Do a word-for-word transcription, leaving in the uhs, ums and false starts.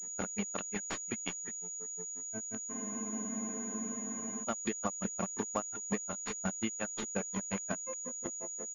terminal yang sepi. Namun dia alam melihat rumah bendera Senadi yang sudah dinaikkan.